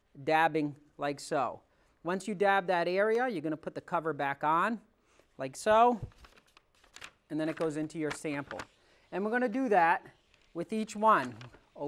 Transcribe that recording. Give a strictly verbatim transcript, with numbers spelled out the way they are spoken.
dabbing like so. Once you dab that area, you're going to put the cover back on like so, and then it goes into your sample. And we're going to do that with each one.